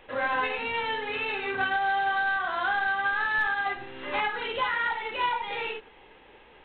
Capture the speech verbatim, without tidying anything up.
really run.